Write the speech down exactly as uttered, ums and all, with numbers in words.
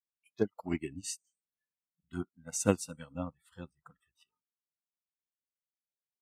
tutelle co-égaliste de la salle Saint-Bernard des Frères des Écoles Chrétiennes.